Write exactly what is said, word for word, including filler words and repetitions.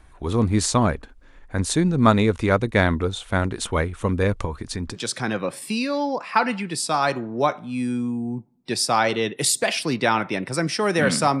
was on his side, and soon the money of the other gamblers found its way from their pockets into... Just kind of a feel? How did you decide what you decided, especially down at the end? Because I'm sure there are hmm. some